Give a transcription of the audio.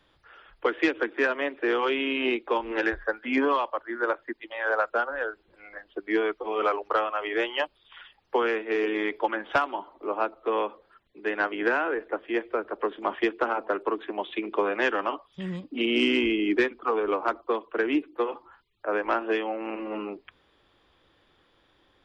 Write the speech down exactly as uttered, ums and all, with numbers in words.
Pues sí, efectivamente, hoy con el encendido a partir de las siete y media de la tarde, el, el encendido de todo el alumbrado navideño, pues eh, comenzamos los actos de Navidad, de esta fiesta, de estas próximas fiestas hasta el próximo cinco de enero, ¿no? Uh-huh. Y dentro de los actos previstos, además de un